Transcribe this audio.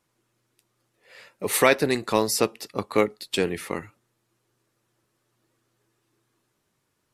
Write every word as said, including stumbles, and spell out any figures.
A frightening concept occurred to Jennifer.